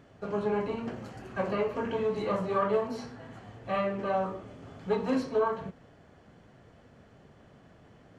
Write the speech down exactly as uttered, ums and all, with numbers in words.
Opportunity. I'm thankful to you the, as the audience, and uh, with this note